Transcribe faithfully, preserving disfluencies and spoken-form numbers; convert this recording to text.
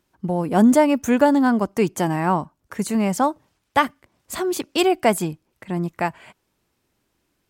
뭐 연장이 불가능한 것도 있잖아요. 그 중에서 딱 삼십일 일까지, 그러니까